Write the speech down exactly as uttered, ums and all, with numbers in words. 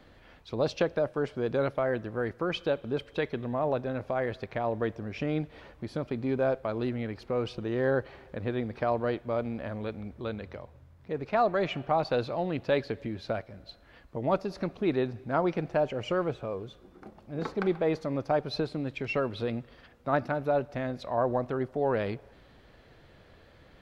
So let's check that first with the identifier. The very first step of this particular model identifier is to calibrate the machine. We simply do that by leaving it exposed to the air and hitting the calibrate button and letting, letting it go. Okay, the calibration process only takes a few seconds. But once it's completed, now we can attach our service hose. And this can be based on the type of system that you're servicing. Nine times out of ten, it's R one thirty-four A.